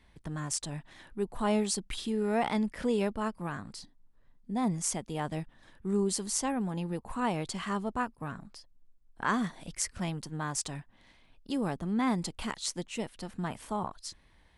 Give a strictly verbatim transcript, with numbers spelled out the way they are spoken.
"The master requires a pure and clear background." "Then," said the other, "rules of ceremony require to have a background." "Ah," exclaimed the master, "you are the man to catch the drift of my thought."